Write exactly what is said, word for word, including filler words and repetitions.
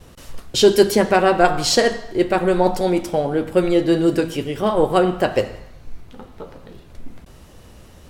Je te tiens par la barbichette et par le menton mitron. Le premier de nous deux qui rira aura une tapette.